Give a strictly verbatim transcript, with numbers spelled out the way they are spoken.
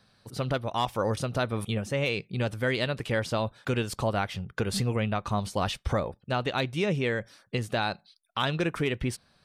some type of offer or some type of, you know, say, hey, you know, at the very end of the carousel, go to this call to action, go to singlegrain dot com slash pro. Now, the idea here is that I'm going to create a piece